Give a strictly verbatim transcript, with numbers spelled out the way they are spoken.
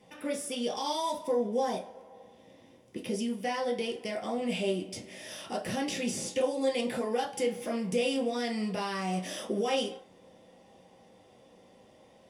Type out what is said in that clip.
All for what? Because you validate their own hate. A country stolen and corrupted from day one by white